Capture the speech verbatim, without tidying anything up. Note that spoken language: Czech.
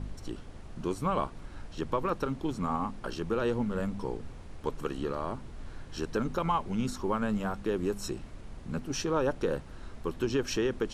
Doznala, že Pavla Trnku zná a že byla jeho milenkou. Potvrdila, že Trnka má u ní schované nějaké věci. Netušila jaké, protože vše je pečlivě